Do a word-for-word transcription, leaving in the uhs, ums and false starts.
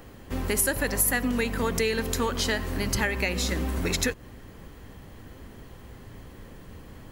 They suffered a seven-week ordeal of torture and interrogation, which took